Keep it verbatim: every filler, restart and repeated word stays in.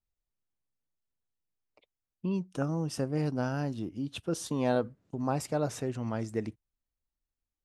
Então, isso é verdade. E tipo assim, ela, por mais que elas sejam mais delicadas,